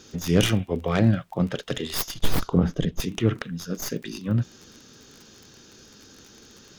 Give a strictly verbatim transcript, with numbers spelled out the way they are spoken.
Поддерживаем глобальную контртеррористическую стратегию Организации Объединенных